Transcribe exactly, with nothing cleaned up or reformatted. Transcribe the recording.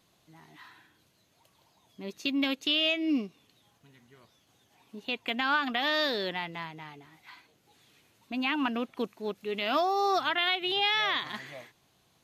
น่ะเดี๋ยวชินเดี๋ยวชินเห็ดกระดองเด้อน่ะน่ะน่ะน่ะไม่ยั้งมนุษย์กุดกุดอยู่เนี่ยโอ้อะไรเนี่ย